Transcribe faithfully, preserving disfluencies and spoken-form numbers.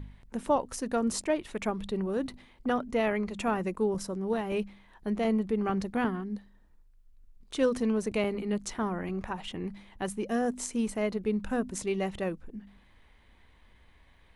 The fox had gone straight for Trumpeton Wood, not daring to try the gorse on the way, and then had been run to ground. Chiltern was again in a towering passion, as the earths, he said, had been purposely left open.